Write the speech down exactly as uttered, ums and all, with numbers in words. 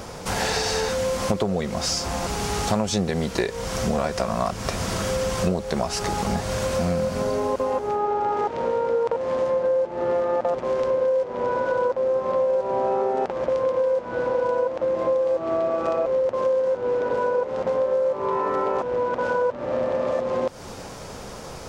本当思います。楽しんで見てもらえたらなって思ってますけどね。うん